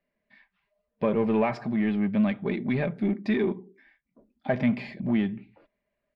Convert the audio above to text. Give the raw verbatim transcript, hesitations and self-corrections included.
But over the last couple of years, we've been like, wait, we have food too. I think we had